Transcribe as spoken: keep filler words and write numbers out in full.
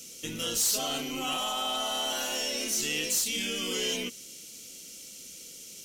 In the sunrise, it's you and me.